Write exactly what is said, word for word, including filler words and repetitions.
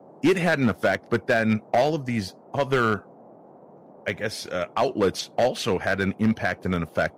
it had an effect, but then all of these other, I guess, uh, outlets also had an impact and an effect